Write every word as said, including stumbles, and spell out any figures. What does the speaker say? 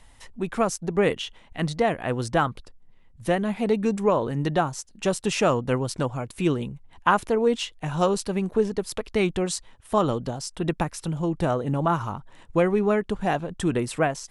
We crossed the bridge, and there I was dumped. Then I had a good roll in the dust, just to show there was no hard feeling, after which a host of inquisitive spectators followed us to the Paxton Hotel in Omaha, where we were to have a two days rest.